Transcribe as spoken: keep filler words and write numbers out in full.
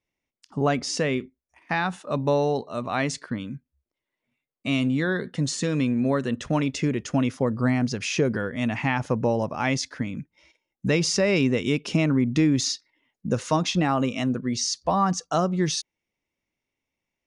like say half a bowl of ice cream, and you're consuming more than twenty-two to twenty-four grams of sugar in a half a bowl of ice cream, they say that it can reduce the functionality and the response of your